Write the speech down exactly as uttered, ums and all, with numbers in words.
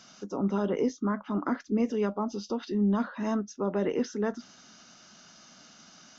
te onthouden is, maak van acht meter Japanse stof uw naghemd waarbij de eerste letters